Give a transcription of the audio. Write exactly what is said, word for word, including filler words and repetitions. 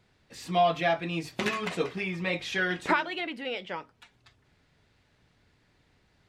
small Japanese food, so please make sure to... Probably gonna be doing it drunk.